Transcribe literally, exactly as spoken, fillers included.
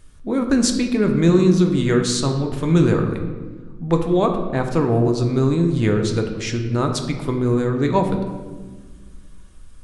We have been speaking of millions of years somewhat familiarly. But what, after all, is a million years that we should not speak familiarly of it?